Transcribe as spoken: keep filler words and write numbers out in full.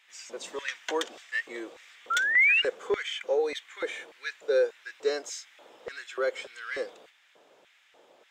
That's really important that you, if you're going to push, always push with the, the dents in the direction they're in.